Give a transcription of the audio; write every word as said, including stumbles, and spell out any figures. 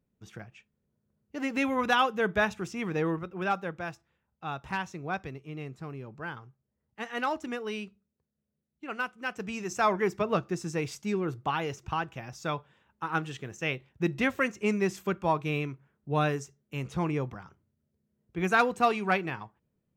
the stretch. Yeah, they, they were without their best receiver. They were without their best uh, passing weapon in Antonio Brown. And, and ultimately, you know, not, not to be the sour grapes, but look, this is a Steelers biased podcast, so I'm just going to say it. The difference in this football game was Antonio Brown. Because I will tell you right now,